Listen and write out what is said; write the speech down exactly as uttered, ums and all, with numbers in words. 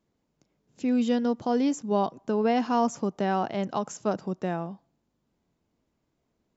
Fusionopolis Walk The Warehouse Hotel and Oxford Hotel